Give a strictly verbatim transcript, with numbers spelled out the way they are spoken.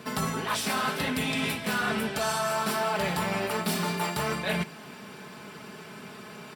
Lasciatemi cantare.